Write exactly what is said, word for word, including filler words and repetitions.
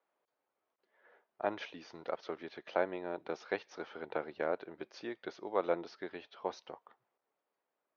Anschließend absolvierte Kleiminger das Rechtsreferendariat im Bezirk des Oberlandesgericht Rostock.